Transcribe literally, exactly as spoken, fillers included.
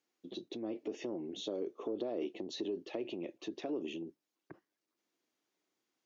to, to make the film, so Corday considered taking it to television.